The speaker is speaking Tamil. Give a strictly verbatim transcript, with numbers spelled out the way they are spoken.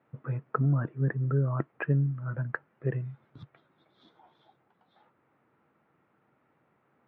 பயக்கும் அறிவறிந்து ஆற்றின் அடங்கப் பெறின்